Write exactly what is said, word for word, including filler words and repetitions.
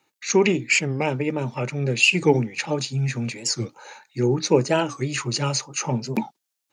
舒莉是漫威漫画中的虚构女超级英雄角色，由作家和艺术家所创作。